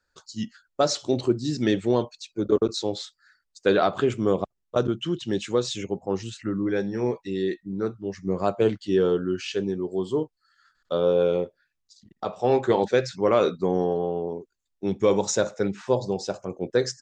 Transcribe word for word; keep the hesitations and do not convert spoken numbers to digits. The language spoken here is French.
qui pas se contredisent, mais vont un petit peu dans l'autre sens. C'est-à-dire, après, je me rappelle pas de toutes, mais tu vois, si je reprends juste le loup et l'agneau et une autre dont je me rappelle qui est euh, le chêne et le roseau, euh, qui apprend qu'en fait, voilà, dans... on peut avoir certaines forces dans certains contextes